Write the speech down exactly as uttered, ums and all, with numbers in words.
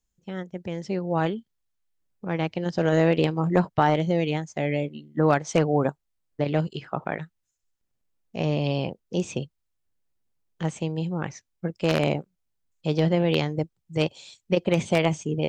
Efectivamente pienso igual, ¿verdad? Que nosotros deberíamos, los padres deberían ser el lugar seguro de los hijos, ¿verdad? Eh, y sí, así mismo es, porque ellos deberían de, de- de crecer así,